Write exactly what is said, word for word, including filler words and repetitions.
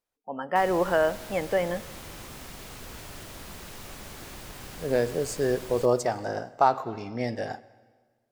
我们该如何面对呢？这个就是佛陀讲的八苦里面的